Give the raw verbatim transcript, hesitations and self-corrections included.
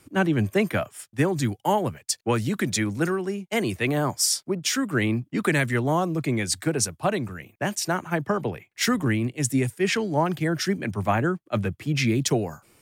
not even think of. They'll do all of it, while you can do literally anything else. With TruGreen, you can have your lawn looking as good as a putting green. That's not hyperbole. TruGreen is the official lawn care treatment provider of the P G A Tour.